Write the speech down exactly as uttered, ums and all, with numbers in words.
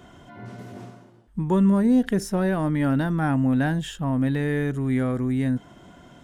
بنمایه قصه‌های عامیانه معمولاً شامل رویارویی